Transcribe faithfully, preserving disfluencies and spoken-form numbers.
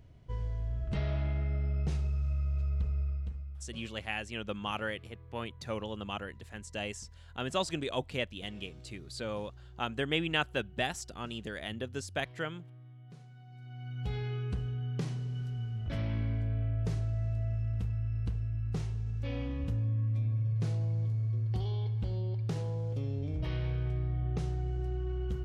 It usually has, you know, the moderate hit point total and the moderate defense dice. Um, it's also going to be okay at the end game, too. So um, they're maybe not the best on either end of the spectrum.